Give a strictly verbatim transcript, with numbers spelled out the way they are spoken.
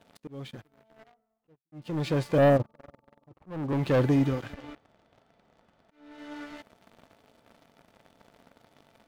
باشه کسی که نشسته حتما گم کرده ای داره.